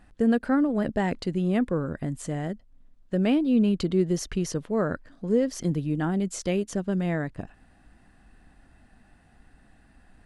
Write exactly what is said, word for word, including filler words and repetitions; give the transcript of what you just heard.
Then the colonel went back to the emperor and said, "The man you need to do this piece of work lives in the United States of America."